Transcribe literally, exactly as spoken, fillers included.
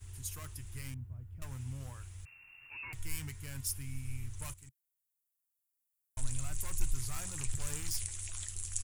constructed game by Kellen Moore. Game against the Buccaneers. And I thought the design of the plays